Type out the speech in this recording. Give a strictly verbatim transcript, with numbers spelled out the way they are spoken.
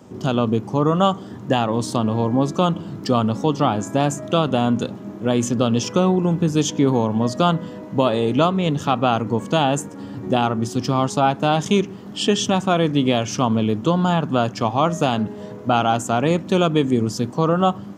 مبتلا به کرونا در استان هرمزگان جان خود را از دست دادند. رئیس دانشگاه علوم پزشکی هرمزگان با اعلام این خبر گفته است در بیست و چهار ساعت اخیر شش نفر دیگر شامل دو مرد و چهار زن بر اثر ابتلا به ویروس کرونا